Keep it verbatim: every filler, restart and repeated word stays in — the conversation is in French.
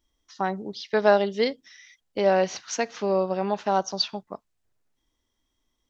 enfin, ou qui peuvent arriver. Et euh, c'est pour ça qu'il faut vraiment faire attention, quoi.